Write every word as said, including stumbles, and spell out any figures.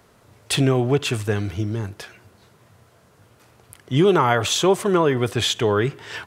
to know which of them he meant. You and I are so familiar with this story,